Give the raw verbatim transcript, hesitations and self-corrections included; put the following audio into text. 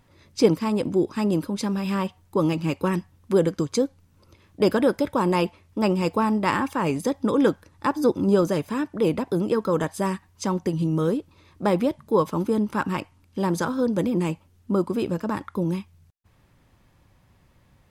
triển khai nhiệm vụ hai nghìn không trăm hai mươi hai của ngành hải quan vừa được tổ chức. Để có được kết quả này, ngành hải quan đã phải rất nỗ lực áp dụng nhiều giải pháp để đáp ứng yêu cầu đặt ra trong tình hình mới. Bài viết của phóng viên Phạm Hạnh làm rõ hơn vấn đề này. Mời quý vị và các bạn cùng nghe.